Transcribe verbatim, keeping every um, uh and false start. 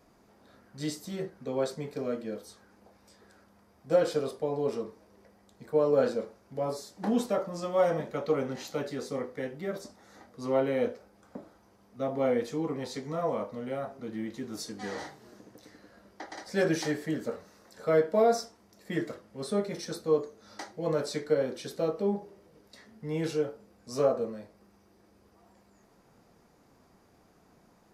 десяти до восьми килогерц. Дальше расположен эквалайзер бас-буст, так называемый, который на частоте сорок пять герц позволяет добавить уровня сигнала от нуля до девяти децибел. Следующий фильтр high-pass, фильтр высоких частот. Он отсекает частоту ниже заданной.